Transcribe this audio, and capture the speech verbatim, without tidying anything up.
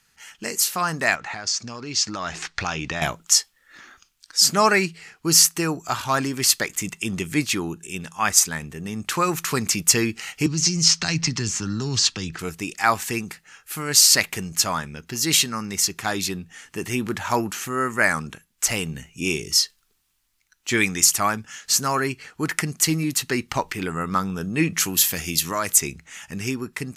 Let's find out how Snorri's life played out. Snorri was still a highly respected individual in Iceland, and in twelve twenty-two he was instated as the law speaker of the Althing for a second time, a position on this occasion that he would hold for around ten years. During this time, Snorri would continue to be popular among the neutrals for his writing, and he would continue